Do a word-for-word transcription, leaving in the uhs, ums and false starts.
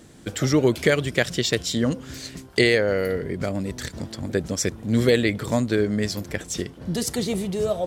Toujours au cœur du quartier Châtillon et, euh, et ben on est très content d'être dans cette nouvelle et grande maison de quartier. De ce que j'ai vu dehors,